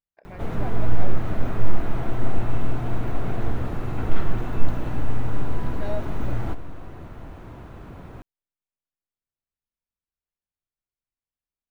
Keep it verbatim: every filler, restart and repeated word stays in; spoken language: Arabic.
ما عنديش معلومات قوي. اه بالظبط.